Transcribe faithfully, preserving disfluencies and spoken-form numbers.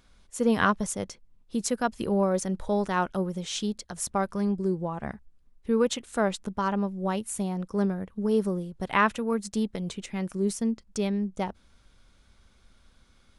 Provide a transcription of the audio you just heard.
Sitting opposite, he took up the oars and pulled out over the sheet of sparkling blue water, through which at first the bottom of white sand glimmered wavily but afterwards deepened to translucent, dim depth.